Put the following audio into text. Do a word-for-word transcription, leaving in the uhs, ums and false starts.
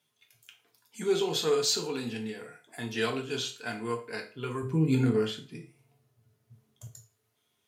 He was also a civil engineer and geologist and worked at Liverpool University.